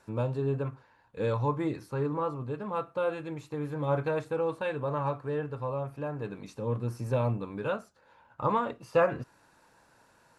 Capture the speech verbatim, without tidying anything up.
Bence dedim e, hobi sayılmaz bu dedim. Hatta dedim işte bizim arkadaşlar olsaydı bana hak verirdi falan filan dedim. İşte orada sizi andım biraz. Ama sen